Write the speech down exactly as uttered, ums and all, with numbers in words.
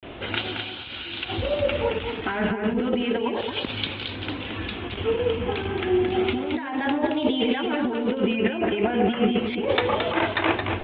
আর হলুদও দিয়ে দেবো, নুনটা আন্দাজ মতনই দিয়ে দিলাম, আর হলুদও দিয়ে দিলাম। এবার দিয়ে দিচ্ছি